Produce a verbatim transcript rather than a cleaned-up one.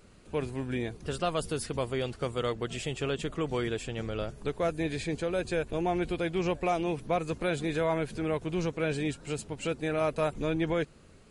Sport w Lublinie. Też dla Was to jest chyba wyjątkowy rok, bo dziesięciolecie klubu, o ile się nie mylę. Dokładnie dziesięciolecie. No mamy tutaj dużo planów, bardzo prężnie działamy w tym roku, dużo prężniej niż przez poprzednie lata. No nie boję